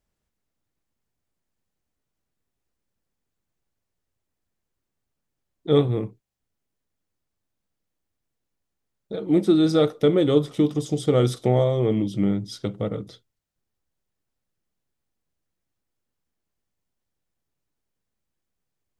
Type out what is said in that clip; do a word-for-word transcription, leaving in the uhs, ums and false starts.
Aham. É, muitas vezes é até melhor do que outros funcionários que estão há anos, né? Isso que é parado.